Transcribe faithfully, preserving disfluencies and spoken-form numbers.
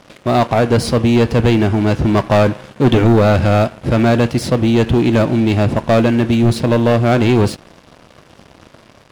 وأقعد الصبية بينهما ثم قال ادعواها، فمالت الصبية إلى أمها، فقال النبي صلى الله عليه وسلم